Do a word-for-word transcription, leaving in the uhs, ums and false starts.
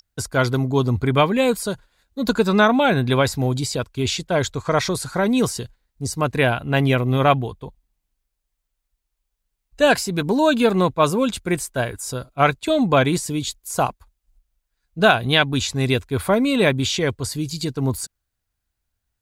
С каждым годом прибавляются. Ну так это нормально для восьмого десятка. Я считаю, что хорошо сохранился, несмотря на нервную работу. Так себе блогер, но позвольте представиться. Артем Борисович Цап. Да, необычная редкая фамилия, обещаю посвятить этому ц...